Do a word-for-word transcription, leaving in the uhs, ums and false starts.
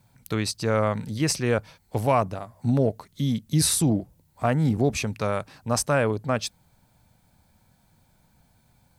То есть если ВАДА, МОК и ИСУ, они, в общем-то, настаивают на